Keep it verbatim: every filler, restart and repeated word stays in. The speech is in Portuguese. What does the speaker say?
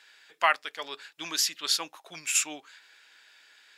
Parte daquela, de uma situação que começou